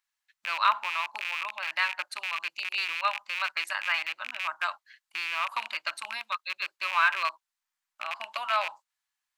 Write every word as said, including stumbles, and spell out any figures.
đầu óc của nó cùng một lúc là đang tập trung vào cái ti vi, đúng không? Thế mà cái dạ dày này vẫn phải hoạt động thì nó không thể tập trung hết vào cái việc tiêu hóa được. Nó không tốt đâu.